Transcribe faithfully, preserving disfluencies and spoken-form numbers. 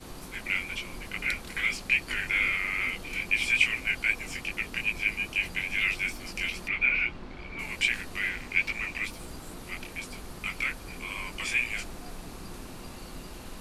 прямо начало декабря, как раз пик, когда и все черные пятницы, киберпонедельники, впереди рождественские распродажи. Ну, вообще, как бы, это мы просто в этом месте. А так, последний несколько